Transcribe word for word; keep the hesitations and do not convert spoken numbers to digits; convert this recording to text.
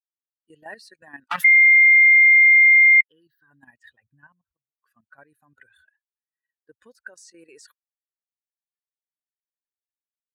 Je luistert naar een af... Eva naar het gelijknamige boek van Carrie van Brugge. De podcastserie is...